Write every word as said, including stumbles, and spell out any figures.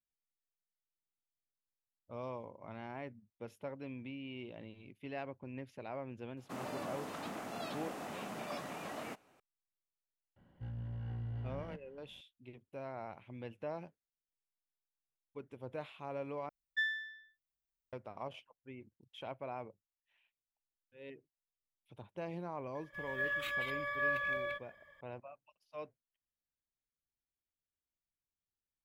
اه انا قاعد بستخدم بيه، يعني في لعبه كنت نفسي العبها من زمان اسمها فول اوت فور. اه يا باشا جبتها حملتها، كنت فاتحها على لوعه بتاع عشرة فريم، كنتش عارف العبها. إيه، فتحتها هنا على الترا ولقيت ال سبعين فريم فوق بقى، فانا بقى ببساطة.